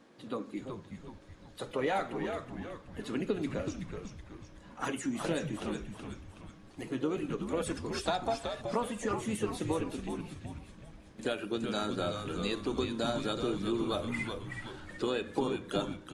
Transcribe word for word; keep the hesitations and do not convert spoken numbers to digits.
ti Don Quixote. Za to jako, jako, ja ćemo nikada mi kažem. Ali ću istrajati, istrajati. Nek me dovedi do prosječkog štapa, prosjeću, ali ću isto da se borim protiv. Kaže godinu dana zatvora, nije to godinu dana zatvora za urvaš. To je poruka